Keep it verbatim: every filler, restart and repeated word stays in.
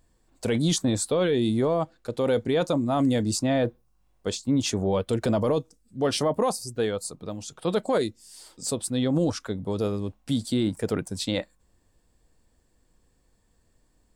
Трагичная история ее, которая при этом нам не объясняет почти ничего, а только, наоборот, больше вопросов задается, потому что кто такой, собственно, ее муж, как бы вот этот вот Пи Кей, который, точнее...